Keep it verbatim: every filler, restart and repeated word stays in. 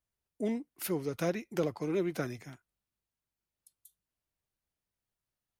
un feudatari de la corona britànica.